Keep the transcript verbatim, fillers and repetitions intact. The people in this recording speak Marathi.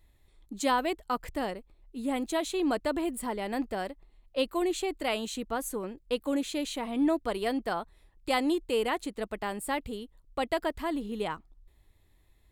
जावेद अख्तर ह्यांच्याशी मतभेद झाल्यानंतर, एकोणीसशे त्र्याऐंशी पासून एकोणीसशे शहाण्णव पर्यंत त्यांनी तेरा चित्रपटांसाठी पटकथा लिहिल्या.